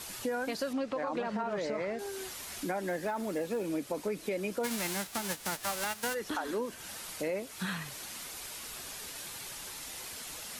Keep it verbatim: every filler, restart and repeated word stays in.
Eso es muy poco glamuroso. No, no es glamuroso, es muy poco higiénico, y menos cuando estás hablando de salud, ¿eh?